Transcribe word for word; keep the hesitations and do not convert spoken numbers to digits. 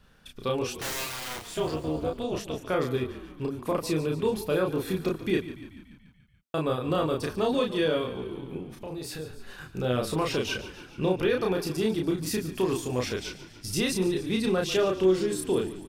Потому что все уже было готово, что в каждый многоквартирный дом стоял бы фильтр Петри. Нано, нанотехнология вполне да, сумасшедшая. Но при этом эти деньги были действительно тоже сумасшедшие. Здесь мы видим начало той же истории.